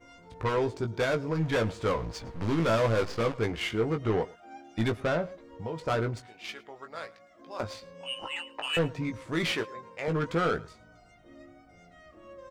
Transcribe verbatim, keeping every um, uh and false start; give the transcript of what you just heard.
Pearls to dazzling gemstones, Blue Nile has something she'll adore. Need it fast? Most items can ship overnight. Plus, guaranteed free shipping and returns.